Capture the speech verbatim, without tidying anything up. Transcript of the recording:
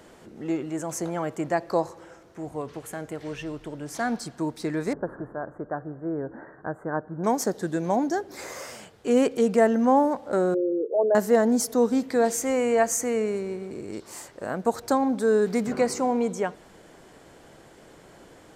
Les, les enseignants étaient d'accord pour, pour s'interroger autour de ça, un petit peu au pied levé, parce que ça c'est arrivé assez rapidement, cette demande. Et également, euh, on avait un historique assez, assez important d'éducation aux médias.